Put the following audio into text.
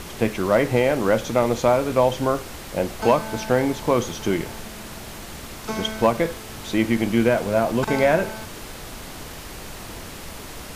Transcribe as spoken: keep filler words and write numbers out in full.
Take your right hand, rest it on the side of the dulcimer, and pluck the string that's closest to you. Just pluck it. See if you can do that without looking at it.